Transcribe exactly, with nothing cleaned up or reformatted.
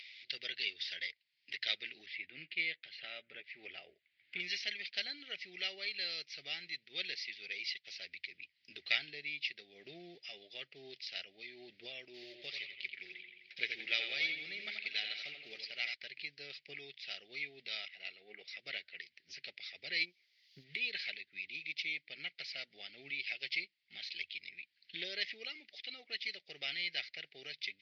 تبرګي وسړی د کابل اوسېدونکی قصاب رفیع الله و. پنځه څلوېښت کلن رفیع الله وایي له څه باندې دوه لسیزو راهیسې قصابي کوي. دوکان لري چې د وړو او غټو څارویو دواړو غوښې پکې پلوري. رفیع الله وایي اونۍ مخکې لا له خلکو ورسره اختر کې د خپلو څارویو د حلالولو خبره کړې، ځکه په خبره یې ډېر خلک ویرېږي چې په نه قصاب وانه وړي هغه چې مسلکي نه وي. له رفیع الله مو پوښتنه وکړه چې د قربانۍ د اختر په ورځ چې